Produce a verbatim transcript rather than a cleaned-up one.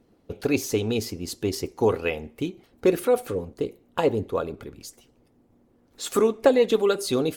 tre sei mesi di spese correnti per far fronte a eventuali imprevisti. Sfrutta le agevolazioni